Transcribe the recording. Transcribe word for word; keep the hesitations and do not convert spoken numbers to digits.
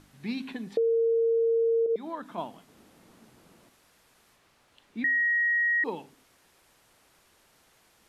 Be content with your calling. You